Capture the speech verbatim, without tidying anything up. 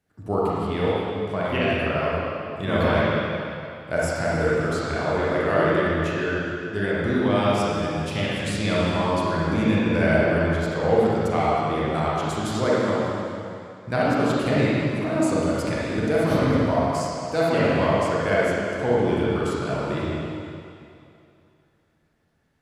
working heel, playing yeah. in the crowd. You know, like, that's kind of their personality. Like, all right, they're going to cheer, they're going to boo us and then chant for C M Punk. We're going to lean into that. We're going to just go over the top and be obnoxious, which is like, you know, not as much Kenny, well, sometimes Kenny, but definitely the Bucks. Definitely the Bucks. Like, that's totally their personality.